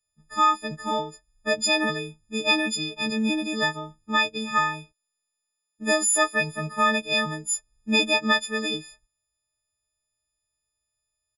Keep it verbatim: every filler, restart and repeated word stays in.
cough and cold, but generally, the energy and immunity level might be high. Those suffering from chronic ailments may get much relief.